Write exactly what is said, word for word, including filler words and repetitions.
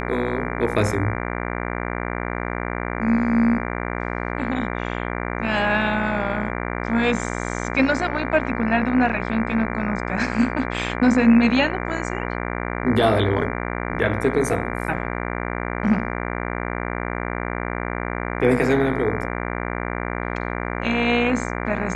o, o fácil? Mm, ah, pues que no sea muy particular de una región que no conozca. No sé, ¿en mediano puede ser? Ya, dale, voy. Ya lo estoy pensando. A ver. Ujú. Tienes que hacerme una pregunta. Es terrestre.